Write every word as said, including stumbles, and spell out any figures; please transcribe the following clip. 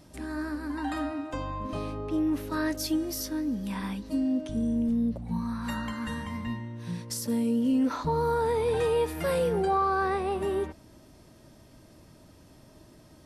變化轉瞬也應見慣，誰願開揮壞